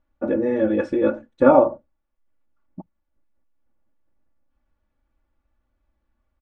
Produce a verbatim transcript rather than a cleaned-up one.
a tener y así, ¿has escuchado?